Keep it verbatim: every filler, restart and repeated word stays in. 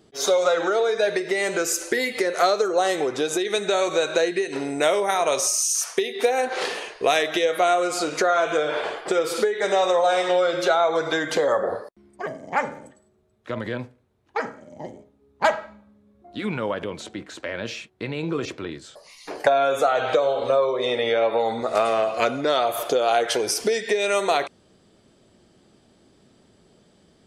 So they really, they began to speak in other languages, even though that they didn't know how to speak that. Like if I was to try to, to speak another language, I would do terrible. Come again? You know I don't speak Spanish. In English, please. Because I don't know any of them uh, enough to actually speak in them. I